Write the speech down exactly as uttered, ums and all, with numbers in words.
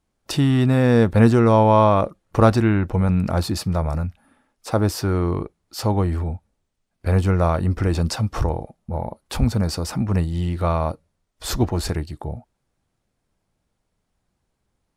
라틴의 베네수엘라와 브라질을 보면 알 수 있습니다만은 차베스 서거 이후 베네수엘라 인플레이션 천 퍼센트, 뭐 총선에서 삼분의 이가 수구 보수 세력이고